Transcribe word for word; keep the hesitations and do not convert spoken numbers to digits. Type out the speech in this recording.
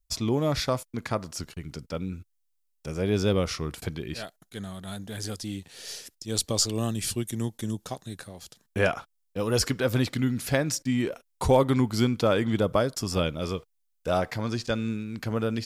Barcelona schafft, eine Karte zu kriegen, dann da seid ihr selber schuld, finde ich. Ja, genau. Da hat sich auch die, die aus Barcelona nicht früh genug, genug Karten gekauft. Ja. Ja, oder es gibt einfach nicht genügend Fans, die core genug sind, da irgendwie dabei zu sein. Also da kann man sich dann, kann man da nicht